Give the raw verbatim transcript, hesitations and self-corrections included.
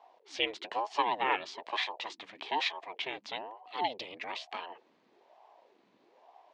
seems to consider that a sufficient justification for chancing any dangerous thing.